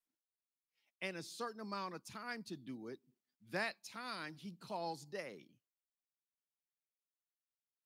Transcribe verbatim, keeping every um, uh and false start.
and a certain amount of time to do it, that time he calls day.